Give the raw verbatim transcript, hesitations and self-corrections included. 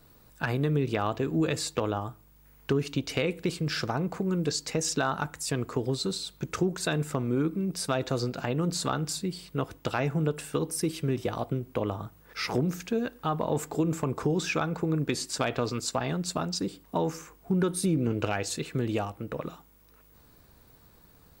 eine Milliarde U S-Dollar. Durch die täglichen Schwankungen des Tesla-Aktienkurses betrug sein Vermögen zweitausendeinundzwanzig noch dreihundertvierzig Milliarden Dollar, schrumpfte aber aufgrund von Kursschwankungen bis zweitausendzweiundzwanzig auf hundertsiebenunddreißig Milliarden Dollar.